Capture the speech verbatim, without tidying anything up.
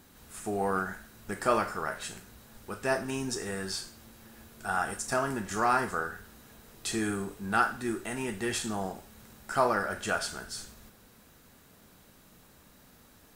for the color correction. What that means is uh, it's telling the driver to not do any additional color adjustments.